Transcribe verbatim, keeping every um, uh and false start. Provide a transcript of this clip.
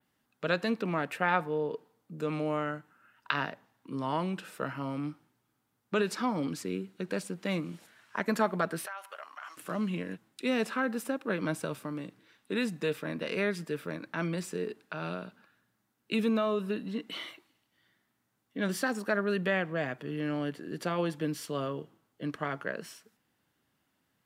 But I think the more I traveled, the more I longed for home. But it's home, see? Like, that's the thing. I can talk about the South, but I'm, I'm from here. Yeah, it's hard to separate myself from it. It is different. The air's different. I miss it. Uh, even though, the, you know, the South has got a really bad rap. You know, it's, it's always been slow in progress.